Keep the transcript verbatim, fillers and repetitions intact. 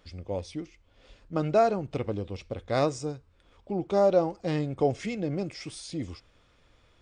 os negócios, mandaram trabalhadores para casa, colocaram em confinamentos sucessivos